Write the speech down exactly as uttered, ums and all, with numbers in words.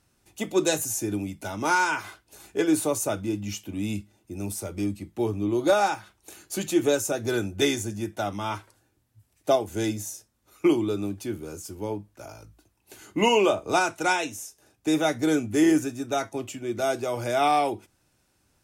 Que pudesse ser um Itamar, ele só sabia destruir e não sabia o que pôr no lugar. Se tivesse a grandeza de Itamar, talvez Lula não tivesse voltado. Lula, lá atrás, teve a grandeza de dar continuidade ao real